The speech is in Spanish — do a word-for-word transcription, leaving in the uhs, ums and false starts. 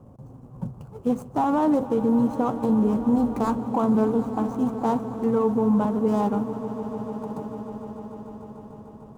Estaba de permiso en Guernica cuando los fascistas lo bombardearon.